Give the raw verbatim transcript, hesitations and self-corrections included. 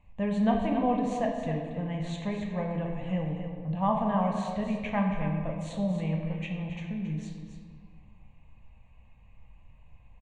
There is nothing more deceptive than a straight road up a hill, and half an hour's steady tramping but saw me approaching the trees.